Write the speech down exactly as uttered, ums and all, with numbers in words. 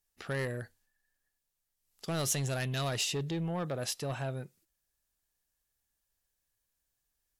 prayer. It's one of those things that I know I should do more, but I still haven't